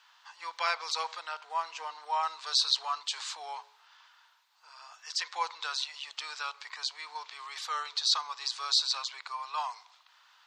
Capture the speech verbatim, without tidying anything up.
your Bibles open at First John one, verses one to four. Uh, it's important as you, you do that because we will be referring to some of these verses as we go along.